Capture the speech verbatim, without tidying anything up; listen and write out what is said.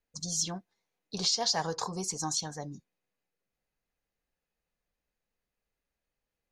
vision, il cherche à retrouver ses anciens amis.